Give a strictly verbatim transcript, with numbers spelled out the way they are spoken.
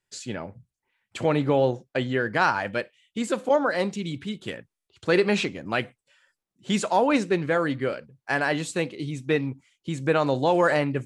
you know, twenty goal a year guy, but he's a former N T D P kid. He played at Michigan. Like, he's always been very good. And I just think he's been, he's been on the lower end of